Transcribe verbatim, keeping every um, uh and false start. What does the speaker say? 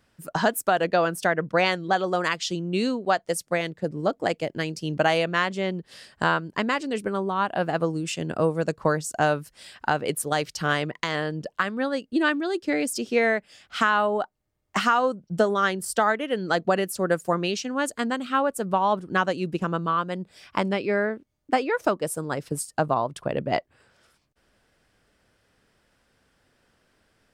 chutzpah to go and start a brand, let alone actually knew what this brand could look like at nineteen. But I imagine, um, I imagine there's been a lot of evolution over the course of of its lifetime, and I'm really, you know, I'm really curious to hear how. how the line started and like what its sort of formation was, and then how it's evolved now that you've become a mom and and that your that your focus in life has evolved quite a bit.